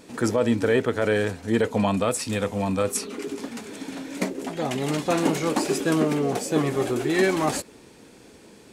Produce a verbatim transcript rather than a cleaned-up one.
Câțiva dintre ei pe care îi recomandați, ne recomandați? Da, momentan eu joc sistemul semi-văduvie.